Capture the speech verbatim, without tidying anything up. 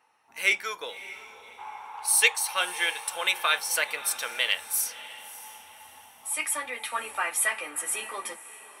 Hey Google, six hundred twenty-five seconds to minutes. six hundred twenty-five seconds is equal to